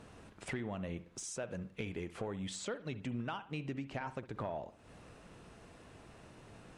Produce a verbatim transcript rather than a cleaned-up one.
three one eight, seven eight eight four. You certainly do not need to be Catholic to call.